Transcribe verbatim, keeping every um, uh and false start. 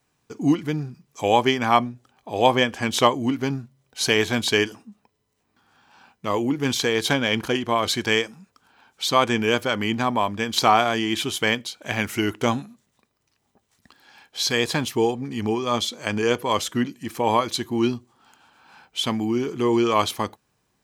ulven overvinde ham, overvandt han så ulven, Satan selv. Når ulven Satan angriber os i dag, så er det netop at minde ham om den sejr, Jesus vandt, at han flygter. Satans våben imod os er netop vores skyld i forhold til Gud, som udelukkede os fra